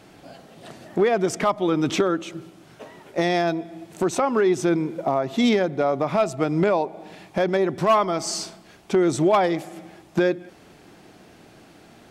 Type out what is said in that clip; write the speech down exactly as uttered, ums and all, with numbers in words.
We had this couple in the church, and for some reason, uh, he had, uh, the husband, Milt, had made a promise to his wife that